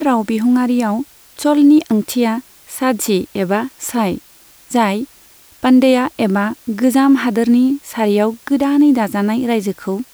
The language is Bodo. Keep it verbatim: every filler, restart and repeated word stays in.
राव बिहुङारियाव चलनि ओंथिया साझी एबा साई, जाय पान्ड्या एबा गोजाम हादोरनि सारियाव गोदानै दाजानाय रायजोखौ